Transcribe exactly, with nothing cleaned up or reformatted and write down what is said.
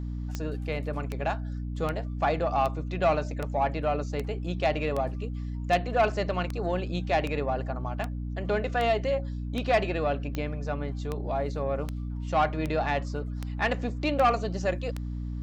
అయితే మనకి ఇక్కడ చూడండి ఫైవ్ ఫిఫ్టీ డాలర్స్ ఇక్కడ ఫార్టీ డాలర్స్ అయితే ఈ కేటగిరీ వాళ్ళకి, థర్టీ డాలర్స్ అయితే మనకి ఓన్లీ ఈ కేటగిరీ వాళ్ళకి అనమాట. అండ్ ట్వంటీ ఫైవ్ అయితే ఈ కేటగిరీ వాళ్ళకి గేమింగ్ సంబంధించి voice over, short video ads. And fifteen dollars వచ్చేసరికి